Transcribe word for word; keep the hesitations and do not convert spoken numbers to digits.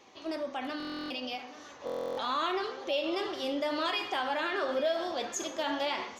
விழிப்புணர்வு பண்ண மாட்டேங்கிறீங்க. ஆணும் பெண்ணும் இந்த மாதிரி தவறான உறவு வச்சிருக்காங்க